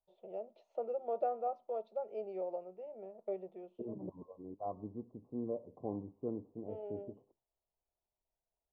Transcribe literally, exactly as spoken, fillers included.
Yani ki sanırım modern dans bu açıdan en iyi olanı değil mi? Öyle diyorsun. Ya vücut için ve kondisyon için, estetik Hmm.